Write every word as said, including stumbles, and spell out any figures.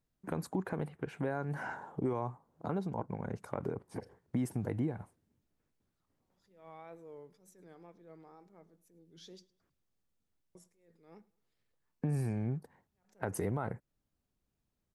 Ganz gut, kann mich nicht beschweren. Ja, alles in Ordnung eigentlich gerade. Wie ist denn bei dir? Ach ja, also passieren ja immer wieder mal ein paar witzige Geschichten, was geht, ne? Mhm. Ich habe Erzähl tatsächlich mal.